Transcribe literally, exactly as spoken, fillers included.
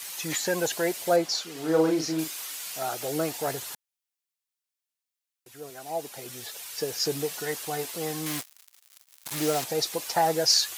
to send us great plates, real easy. Uh, the link right at the really on all the pages says submit great plate in. You can do it on Facebook, tag us.